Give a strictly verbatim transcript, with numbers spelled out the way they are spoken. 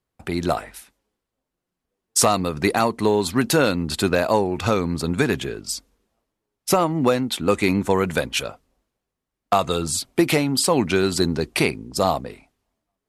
happy life. Some of the outlaws returned to their old homes and villages. Some went looking for adventure. Others became soldiers in the king's army.